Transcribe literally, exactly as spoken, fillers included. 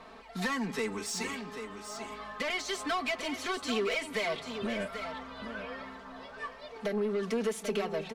Then they will see. Then they will see. There is just no getting through to you, is there? Yeah. Then we will do this together.